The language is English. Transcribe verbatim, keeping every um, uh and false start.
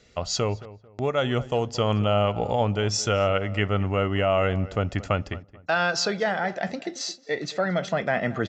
So what are your thoughts on uh, on this, uh, given where we are in twenty twenty? Uh, so yeah, I, I think it's it's very much like that Emperor's